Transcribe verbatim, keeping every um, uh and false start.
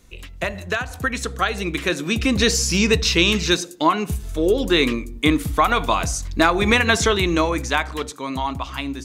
And that's pretty surprising because we can just see the change just unfolding in front of us. Now, we may not necessarily know exactly what's going on behind the